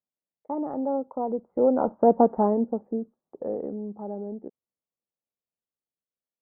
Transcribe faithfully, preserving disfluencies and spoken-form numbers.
Keine andere Koalition aus zwei Parteien verfügt äh, im Parlament